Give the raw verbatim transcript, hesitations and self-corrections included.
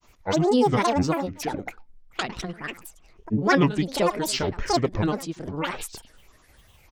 I believe that was all a joke, cried Pencroft. One of the jokers shall pay the penalty for the rest.